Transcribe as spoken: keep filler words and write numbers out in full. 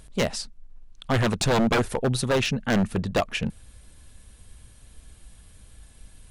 Yes, I have a term both for observation and for deduction.